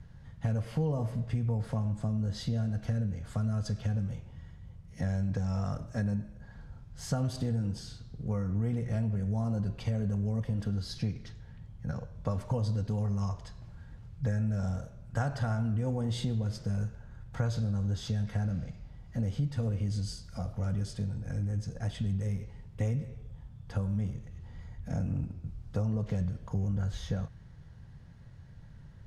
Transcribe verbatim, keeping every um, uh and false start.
had a full of people from, from the Xi'an Academy, Fine Arts Academy. And, uh, and then some students were really angry, wanted to carry the work into the street, you know, but of course the door locked. Then uh, that time, Liu Wenxi was the president of the Xi'an Academy, and he told his uh, graduate student, and it's actually they, they told me, and don't look at Gu Wenda's show.